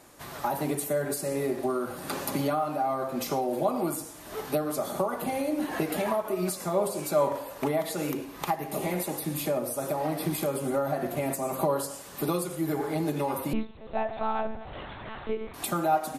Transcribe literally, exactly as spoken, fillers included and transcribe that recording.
I think it's fair to say we're beyond our control. One was, there was a hurricane that came off the East Coast, and so we actually had to cancel two shows. It's like the only two shows we've ever had to cancel. And of course, for those of you that were in the Northeast, that time, it turned out to be